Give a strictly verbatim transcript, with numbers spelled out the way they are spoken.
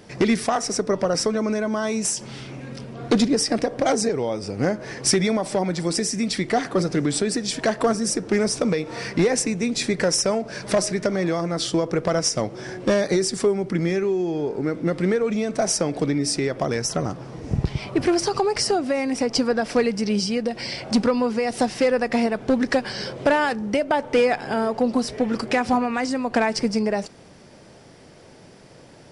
ele faça essa preparação de uma maneira mais, eu diria assim, até prazerosa, né? Seria uma forma de você se identificar com as atribuições e se identificar com as disciplinas também. E essa identificação facilita melhor na sua preparação. É, esse foi o meu primeiro, a minha primeira orientação quando iniciei a palestra lá. E, professor, como é que o senhor vê a iniciativa da Folha Dirigida de promover essa Feira da Carreira Pública para debater uh, o concurso público, que é a forma mais democrática de ingresso?